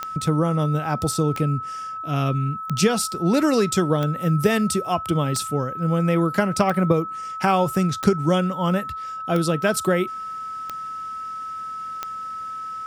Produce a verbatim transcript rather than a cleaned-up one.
to run on the Apple Silicon, um, just literally to run and then to optimize for it. And when they were kind of talking about how things could run on it, I was like, that's great.